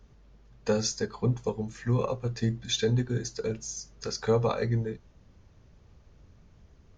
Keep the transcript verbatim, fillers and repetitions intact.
Das ist der Grund, warum Fluorapatit beständiger ist als das körpereigene